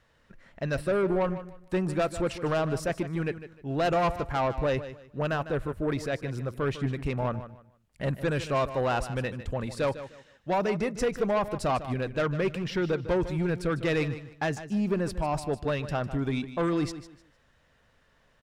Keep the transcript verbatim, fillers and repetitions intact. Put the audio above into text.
And the third one, things got switched around. The second unit led off the power play, went out there for forty seconds, and the first unit came on and finished off the last minute and twenty. So while they did take them off the top unit, they're making sure that both units are getting as even as possible playing time through the early